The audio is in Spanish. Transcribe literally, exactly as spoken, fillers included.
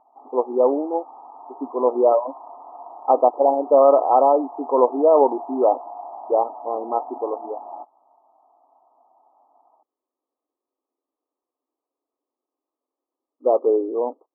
psicología uno y psicología dos. Acá solamente ahora, ahora hay psicología evolutiva, ya no hay más psicología. Ya te digo.